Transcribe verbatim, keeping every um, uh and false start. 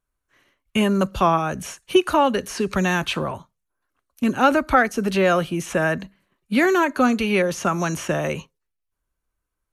in the pods. He called it supernatural. In other parts of the jail, he said, "You're not going to hear someone say,